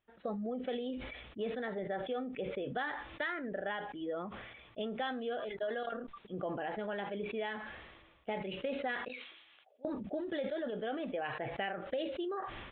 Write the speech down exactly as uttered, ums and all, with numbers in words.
Sos muy feliz y es una sensación que se va tan rápido. En cambio, el dolor, en comparación con la felicidad, la tristeza es cumple todo lo que promete. Vas a estar pésimo